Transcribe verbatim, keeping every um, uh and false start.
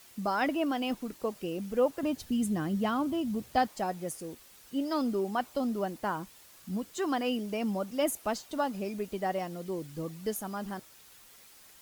ಬಾಡ್ಗೆ ಮನೆ ಹುಡ್ಕೋಕೆ ಬ್ರೋಕರೇಜ್ ಫೀಸ್‌ನ ಯಾವ್ದೇ ಗುಟ್ಟಾದ್ ಚಾರ್ಜಸ್ಸು, ಇನ್ನೊಂದು ಮತ್ತೊಂದು ಅಂತ ಮುಚ್ಚುಮರೆ ಇಲ್ದೇ ಮೊದ್ಲೇ ಸ್ಪಷ್ಟವಾಗ್ ಹೇಳ್ಬಿಟ್ಟಿದಾರೆ ಅನ್ನೋದು ದೊಡ್ಡ್ ಸಮಾಧಾನ.